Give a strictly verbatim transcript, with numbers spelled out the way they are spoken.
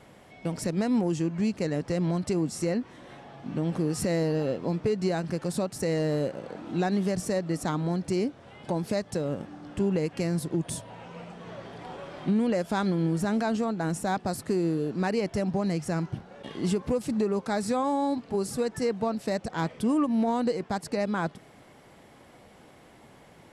Donc c'est même aujourd'hui qu'elle était montée au ciel. Donc c'est, on peut dire en quelque sorte c'est l'anniversaire de sa montée qu'on fête tous les quinze août. Nous les femmes, nous nous engageons dans ça parce que Marie est un bon exemple. Je profite de l'occasion pour souhaiter bonne fête à tout le monde et particulièrement à